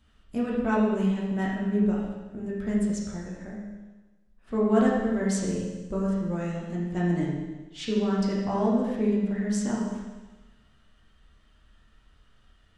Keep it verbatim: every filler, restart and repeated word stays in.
It would probably have met a rebuff from the princess part of her. For what a perversity, both royal and feminine, she wanted all the freedom for herself.